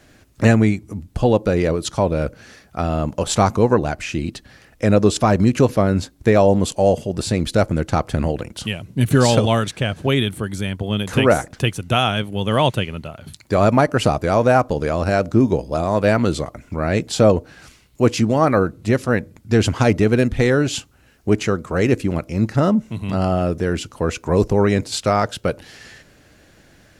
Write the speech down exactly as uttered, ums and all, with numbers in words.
And we pull up a what's called a, um, a stock overlap sheet. And of those five mutual funds, they almost all hold the same stuff in their top ten holdings. Yeah. If you're all so, large cap weighted, for example, and it takes, takes a dive, well, they're all taking a dive. They all have Microsoft. They all have Apple. They all have Google. They all have Amazon, right? So what you want are different – there's some high dividend payers, which are great if you want income. Mm-hmm. Uh, there's, of course, growth-oriented stocks. But